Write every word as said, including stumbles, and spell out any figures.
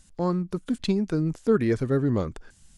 on the fifteenth and thirtieth of every month.